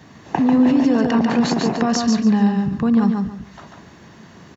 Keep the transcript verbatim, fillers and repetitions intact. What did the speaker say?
Не увидела, там просто пасмурно, понял?